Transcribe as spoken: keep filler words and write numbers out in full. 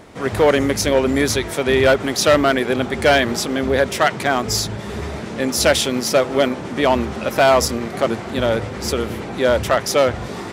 Recording, mixing all the music for the opening ceremony of the Olympic Games. I mean, we had track counts in sessions that went beyond a thousand kind of, you know, sort of, yeah, tracks. So